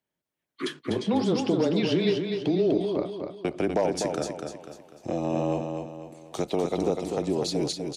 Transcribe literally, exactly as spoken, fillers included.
Вот нужно, чтобы они жили плохо. Прибалтика, которая когда-то входила в Советский Союз.